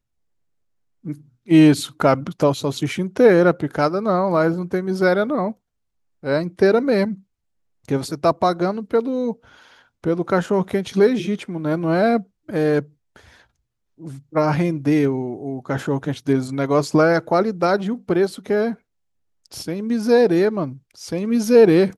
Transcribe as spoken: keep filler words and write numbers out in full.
Isso, cabe tal salsicha inteira, picada não, lá eles não tem miséria não. É inteira mesmo. Porque você tá pagando pelo, pelo cachorro-quente legítimo, né? Não é, é para render o, o cachorro-quente deles. O negócio lá é a qualidade e o preço que é sem miserê, mano. Sem miserê.